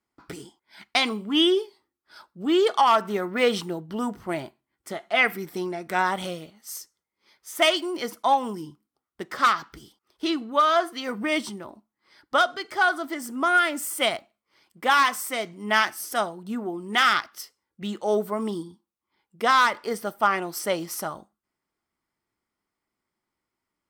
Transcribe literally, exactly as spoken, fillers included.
copy. And we, we are the original blueprint to everything that God has. Satan is only the copy. He was the original. But because of his mindset, God said, not so. You will not be over me. God is the final say so.